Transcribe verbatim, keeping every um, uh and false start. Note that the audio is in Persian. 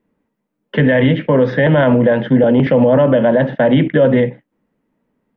که در یک پروسه معمولا طولانی شما را به غلط فریب داده